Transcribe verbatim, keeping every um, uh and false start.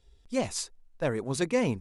Yes, there it was again.